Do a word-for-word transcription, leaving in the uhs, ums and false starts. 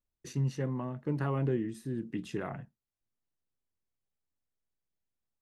新鲜吗？跟台湾的鱼市比起来，